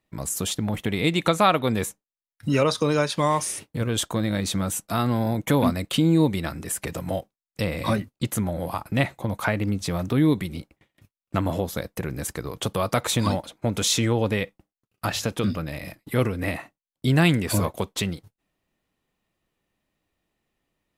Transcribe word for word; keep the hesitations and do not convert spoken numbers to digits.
ます。そしてもう一人、エーディ笠原くんです。よろしくお願いします。よろしくお願いします。あの、今日はね、金曜日なんですけども、えーはい、いつもはね、この帰り道は土曜日に生放送やってるんですけど、ちょっと私の本当仕様で、明日ちょっとね、うん、夜ね、いないんですわ、はい、こっちに。